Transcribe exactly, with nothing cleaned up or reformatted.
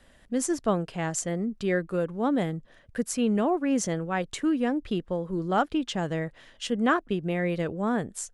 Missus Boncassen, dear good woman, could see no reason why two young people who loved each other should not be married at once.